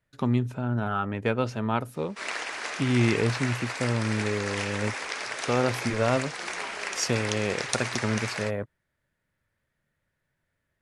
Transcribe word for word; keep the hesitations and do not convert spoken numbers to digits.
comienzan a mediados de marzo y es una fiesta donde toda la ciudad se prácticamente se